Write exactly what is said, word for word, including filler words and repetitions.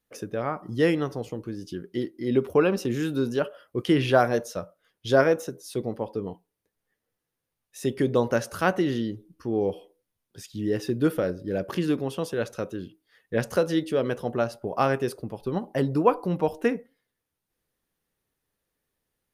et cetera, il y a une intention positive et et le problème, c'est juste de se dire: «OK, j'arrête ça, j'arrête cette ce comportement». C'est que dans ta stratégie pour parce qu'il y a ces deux phases, il y a la prise de conscience et la stratégie et la stratégie que tu vas mettre en place pour arrêter ce comportement, elle doit comporter